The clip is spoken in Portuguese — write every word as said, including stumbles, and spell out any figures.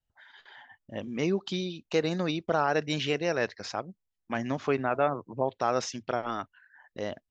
É, meio que querendo ir para a área de engenharia elétrica, sabe? Mas não foi nada voltado assim para